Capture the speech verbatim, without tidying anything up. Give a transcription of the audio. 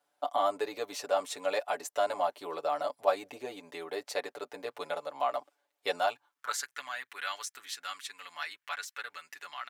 ആന്തരിക വിശദാംശങ്ങളെ അടിസ്ഥാനമാക്കിയുള്ളതാണ് വൈദിക ഇന്ത്യയുടെ ചരിത്രത്തിന്റെ പുനർനിർമ്മാണം. എന്നാൽ പ്രസക്തമായ പുരാവസ്തു വിശദാംശങ്ങളുമായി പരസ്പര ബന്ധിതമാണ്.